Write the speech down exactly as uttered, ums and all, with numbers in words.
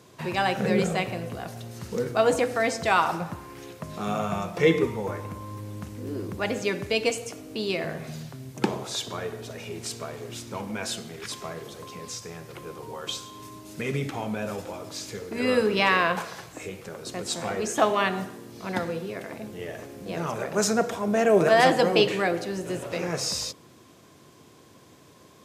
We got like thirty seconds left. What? What was your first job? Uh, paperboy. Ooh, what is your biggest fear? Oh, spiders. I hate spiders. Don't mess with me with spiders. I can't stand them. They're the worst. Maybe palmetto bugs too. They're Ooh, yeah. I hate those. That's but spiders. Right. We saw one on our way here, right? Yeah. yeah no, that wasn't a palmetto. That, well, was, that was a, a big roach. It was this big. Yes.